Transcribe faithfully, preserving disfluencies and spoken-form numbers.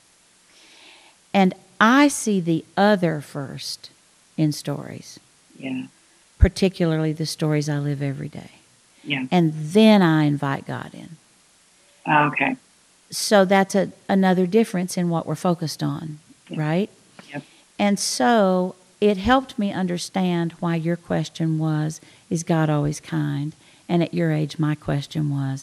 And I see the other first in stories. Yeah. Particularly the stories I live every day. Yeah. And then I invite God in. Oh, okay. So that's a, another difference in what we're focused on, yeah. right? Yep. And so it helped me understand why your question was, is God always kind? And at your age, my question was,